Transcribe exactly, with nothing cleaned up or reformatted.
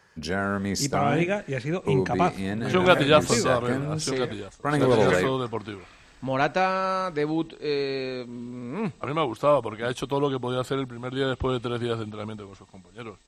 Jeremy y para la Liga y ha sido incapaz. Ha sido un gatillazo, ha sido un gatillazo. Un gatillazo deportivo. Morata, debut... Eh... A mí me ha gustado porque ha hecho todo lo que podía hacer el primer día después de tres días de entrenamiento con sus compañeros.